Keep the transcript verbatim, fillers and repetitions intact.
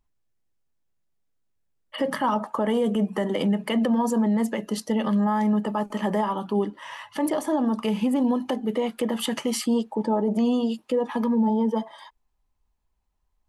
فكرة عبقرية جدا، لأن بجد معظم الناس بقت تشتري أونلاين وتبعت الهدايا على طول. فانتي أصلا لما تجهزي المنتج بتاعك كده بشكل شيك وتعرضيه كده بحاجة مميزة،